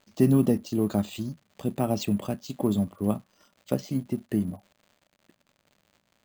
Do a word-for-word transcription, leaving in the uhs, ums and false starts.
Sténodactylographie, préparation pratique aux emplois, facilité de paiement.